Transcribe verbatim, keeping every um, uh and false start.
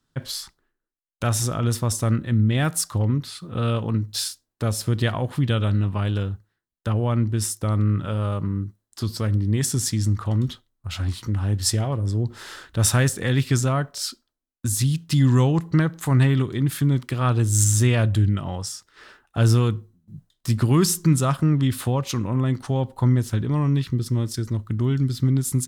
Apps. Das ist alles, was dann im März kommt. Äh, und das wird ja auch wieder dann eine Weile dauern, bis dann ähm, sozusagen die nächste Season kommt. Wahrscheinlich ein halbes Jahr oder so. Das heißt, ehrlich gesagt, sieht die Roadmap von Halo Infinite gerade sehr dünn aus. Also die größten Sachen wie Forge und Online-Koop kommen jetzt halt immer noch nicht. Müssen wir uns jetzt noch gedulden bis mindestens